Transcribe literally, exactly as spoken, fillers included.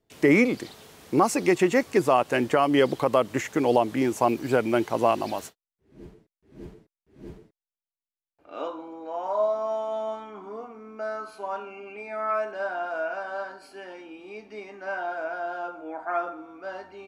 değildi. Nasıl geçecek ki zaten camiye bu kadar düşkün olan bir insan üzerinden kaza namazı? Allahümme salli ala seyyidina Muhammedin.